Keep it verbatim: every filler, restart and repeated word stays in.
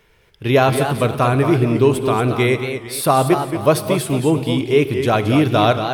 ریاست برطانوی ہندوستان کے سابق وسطی صوبوں کی ایک جاگیردار